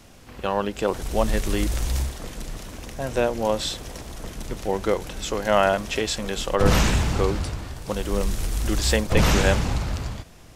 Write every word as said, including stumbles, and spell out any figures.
He already killed it, one hit leap. And that was the poor goat. So here I am chasing this other goat. Want to do him, do the same thing to him.